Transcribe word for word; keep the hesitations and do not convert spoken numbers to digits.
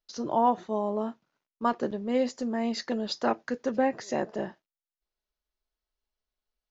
As de moasten ôffalle, moatte de measte minsken in stapke tebek sette.